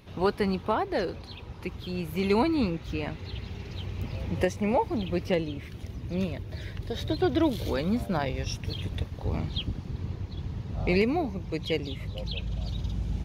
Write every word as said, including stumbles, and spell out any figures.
Вот они падают, такие зелененькие. Это ж не могут быть оливки. Нет, это что-то другое. Не знаю я, что это такое. Или могут быть оливки.